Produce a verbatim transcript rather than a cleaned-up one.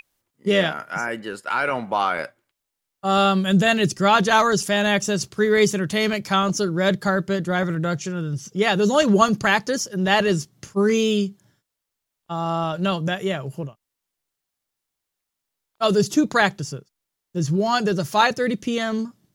Yeah. yeah. I just, I don't buy it. Um, and then it's garage hours, fan access, pre-race entertainment, concert, red carpet, driver introduction. And yeah, there's only one practice, and that is pre. Uh, no, that yeah. Hold on. Oh, there's two practices. There's one. There's a five thirty p.m.